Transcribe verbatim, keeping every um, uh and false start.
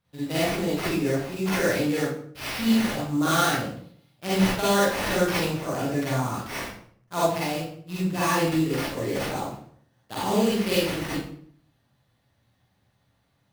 investment to your future and your peace of mind, and start searching for other jobs. Okay? You gotta do this for yourself. The only fix is to